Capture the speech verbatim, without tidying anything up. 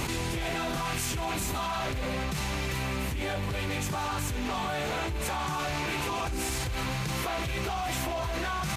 Generationswahl, wir bringen Spaß in euren Tag mit uns. Verliebt euch vor Nacht.